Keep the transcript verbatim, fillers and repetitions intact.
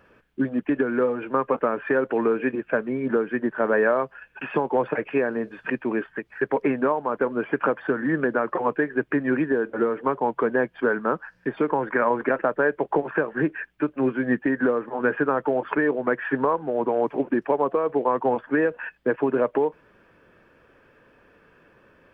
unités de logement potentiel pour loger des familles, loger des travailleurs qui sont consacrés à l'industrie touristique. C'est pas énorme en termes de chiffres absolus, mais dans le contexte de pénurie de, de logements qu'on connaît actuellement, c'est sûr qu'on se, on se gratte la tête pour conserver toutes nos unités de logement. On essaie d'en construire au maximum, on, on trouve des promoteurs pour en construire, mais il ne faudra pas